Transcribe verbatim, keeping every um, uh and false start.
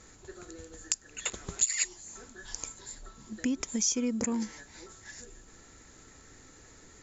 битва серебро